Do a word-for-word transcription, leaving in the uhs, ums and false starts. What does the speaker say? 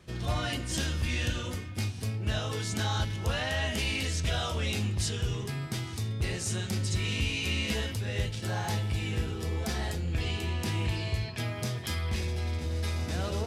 Point of view, knows not where he's going to. Isn't he a bit like you and me? No.